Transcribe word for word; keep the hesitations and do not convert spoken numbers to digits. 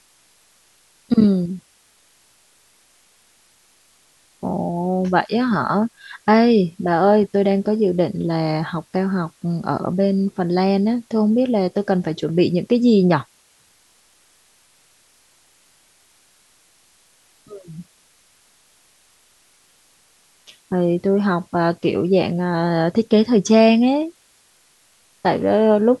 Ừm. Ồ, vậy á hả? Ê, bà ơi, tôi đang có dự định là học cao học ừ, ở bên Phần Lan á. Tôi không biết là tôi cần phải chuẩn bị những cái gì nhở? Thì tôi học à, kiểu dạng à, thiết kế thời trang ấy. Tại ờ, lúc